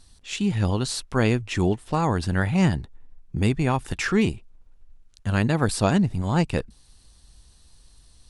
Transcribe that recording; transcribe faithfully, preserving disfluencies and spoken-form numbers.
She held a spray of jeweled flowers in her hand, maybe off the tree, and I never saw anything like it.